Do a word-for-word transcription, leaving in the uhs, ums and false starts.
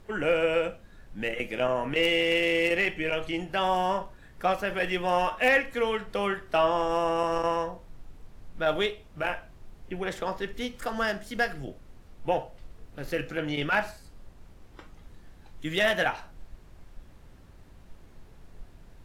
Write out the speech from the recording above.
Mes grands-mères et puis en dedans, quand ça fait du vent, elle croule tout le temps. Ben oui, ben, il voulait chanter petite comme un petit bagveau. Bon, ben c'est le premier mars. Tu viendras.